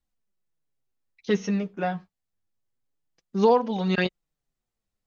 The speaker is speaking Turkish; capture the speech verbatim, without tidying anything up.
Kesinlikle. Zor bulunuyor.